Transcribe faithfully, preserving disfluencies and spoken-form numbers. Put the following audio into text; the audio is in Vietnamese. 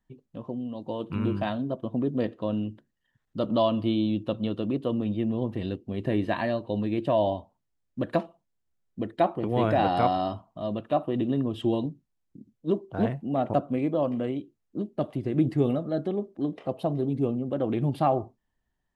Nó không, nó có đối Ừ. kháng tập nó không biết mệt. Còn tập đòn thì tập nhiều tập biết do mình trên mấy môn thể lực mấy thầy dã cho có mấy cái trò bật cóc, bật cóc rồi Đúng với rồi, cả bật cóc. ờ, bật cóc với đứng lên ngồi xuống. lúc lúc Đấy. mà tập mấy cái đòn đấy, lúc tập thì thấy bình thường lắm, là tức lúc lúc tập xong thấy bình thường nhưng bắt đầu đến hôm sau